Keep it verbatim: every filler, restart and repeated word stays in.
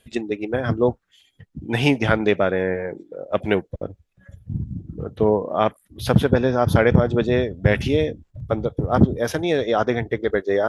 जिंदगी में हम लोग नहीं ध्यान दे पा रहे हैं अपने ऊपर। तो आप सबसे पहले आप साढ़े पाँच बजे बैठिए। पंद्रह, आप ऐसा नहीं है आधे घंटे के लिए बैठ जाइए,